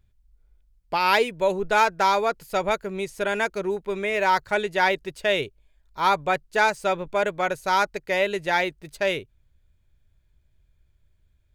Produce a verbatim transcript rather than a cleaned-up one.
पाइ बहुधा दावतसभक मिश्रणक रूपमे राखल जाइत छै आ बच्चासभपर बरसात कयल जाइत छै।